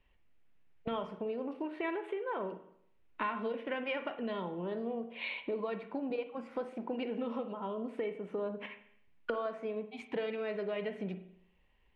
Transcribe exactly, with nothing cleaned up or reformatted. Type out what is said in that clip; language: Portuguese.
Nossa, comigo não funciona assim, não. Arroz pra mim é... ba- Não, eu não... Eu gosto de comer como se fosse comida normal. Eu não sei se eu sou, sou assim, muito estranho, mas eu gosto assim de